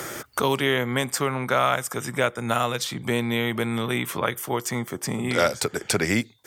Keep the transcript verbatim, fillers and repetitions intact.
go there and mentor them guys because he got the knowledge. He been there. He been in the league for like fourteen, fifteen years. Uh, to, the, to the Heat?